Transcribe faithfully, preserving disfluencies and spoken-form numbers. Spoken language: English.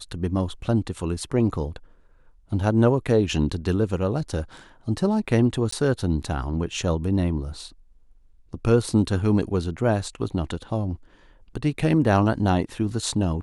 to be most plentifully sprinkled, and had no occasion to deliver a letter until I came to a certain town which shall be nameless. The person to whom it was addressed was not at home, but he came down at night through the snow